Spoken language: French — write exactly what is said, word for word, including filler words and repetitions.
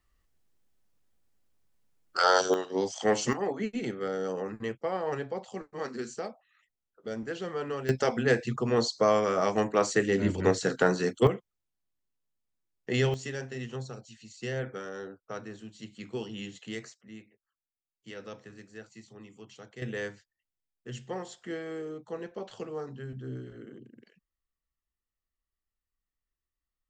Euh, franchement, oui, ben, on n'est pas, on n'est pas trop loin de ça. Ben, déjà maintenant, les tablettes, ils commencent par, à remplacer les livres dans Mhm. certaines écoles. Et il y a aussi l'intelligence artificielle. Ben, tu as des outils qui corrigent, qui expliquent, qui adaptent les exercices au niveau de chaque élève. Et je pense que qu'on n'est pas trop loin de, de,